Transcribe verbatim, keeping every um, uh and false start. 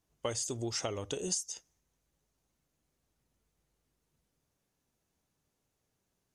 Weißt du, wo Charlotte ist?